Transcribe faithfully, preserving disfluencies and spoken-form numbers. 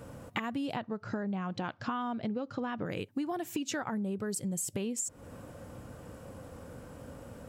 Abby at recur now dot com, and we'll collaborate. We want to feature our neighbors in the space